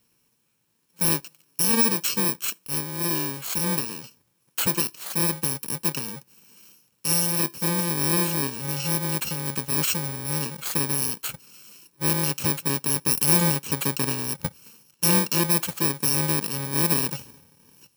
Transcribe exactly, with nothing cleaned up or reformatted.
Like, I go to church every Sunday to get fed back up again. I play my rosary and I have my time of devotion in the morning so that when my kids wake up or all my kids are getting up, I'm able to feel grounded and rooted